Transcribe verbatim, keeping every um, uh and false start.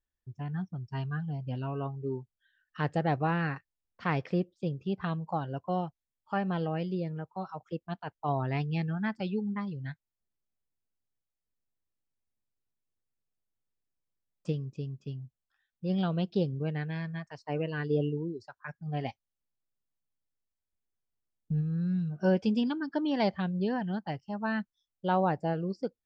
สนใจน่าสนใจมากเลยเดี๋ยวเราลองดูอาจจะแบบว่าถ่ายคลิปสิ่งที่ทำก่อนแล้วก็ค่อยมาร้อยเรียงแล้วก็เอาคลิปมาตัดต่ออะไรเงี้ยเนาะน่าจะยุ่งได้อยู่นะจริงจริงจริงยิ่งเราไม่เก่งด้วยนะน่าน่าจะใช้เวลาเรียนรู้อยู่สักพักนึงเลยแหละอืมเออจริงๆแล้วมันก็มีอะไรทำเยอะเนอะแต่แค่ว่าเราอาจจะรู้สึก